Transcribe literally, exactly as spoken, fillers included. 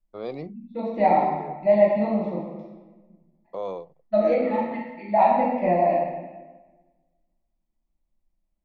فاهماني؟ شفت يا عم، جالك يوم وشفت. اه طب ايه اللي يعني. عندك، اللي عندك آه،